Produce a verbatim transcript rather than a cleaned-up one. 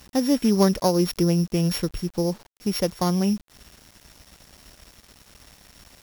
As if you weren't always doing things for people, he said fondly.